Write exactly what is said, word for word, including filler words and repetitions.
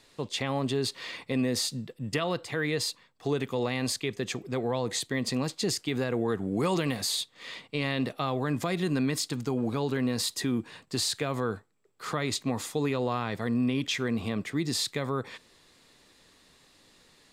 challenges in this deleterious political landscape that, you, that we're all experiencing. Let's just give that a word, wilderness. And uh, we're invited in the midst of the wilderness to discover Christ more fully alive, our nature in him, to rediscover